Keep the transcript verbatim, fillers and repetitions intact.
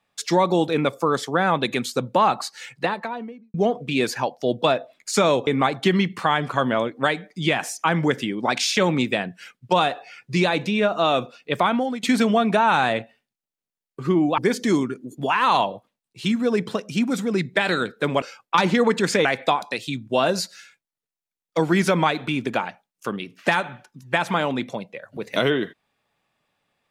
struggled in the first round against the Bucks, that guy maybe won't be as helpful. But so in my give me prime Carmelo, right? Yes, I'm with you. Like, show me then. But the idea of if I'm only choosing one guy who this dude, wow, he really played, he was really better than what I hear what you're saying. I thought that he was. Ariza might be the guy for me. That that's my only point there with him. I hear you.